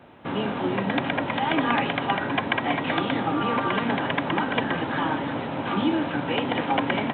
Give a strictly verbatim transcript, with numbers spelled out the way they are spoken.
没有回音，bij haar is wakker. Bij het creëren van meer volume uit gemakkelijker te vertalen. Nieuwe verbeterde content.